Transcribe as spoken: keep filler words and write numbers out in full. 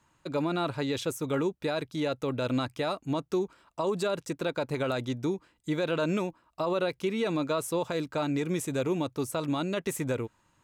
ಗಮನಾರ್ಹ ಯಶಸ್ಸುಗಳು ಪ್ಯಾರ್ ಕಿಯಾ ತೋ ಡರ್ನಾ ಕ್ಯಾ ಮತ್ತು ಔಜಾರ್ ಚಿತ್ರಕಥೆಗಳಾಗಿದ್ದು, ಇವೆರಡನ್ನೂ ಅವರ ಕಿರಿಯ ಮಗ ಸೊಹೈಲ್ ಖಾನ್ ನಿರ್ಮಿಸಿದರು ಮತ್ತು ಸಲ್ಮಾನ್ ನಟಿಸಿದರು.